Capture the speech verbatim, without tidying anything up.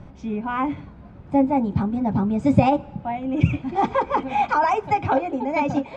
喜欢。站在你旁边的旁边是谁？欢迎你。好了，一直在考验你的耐心。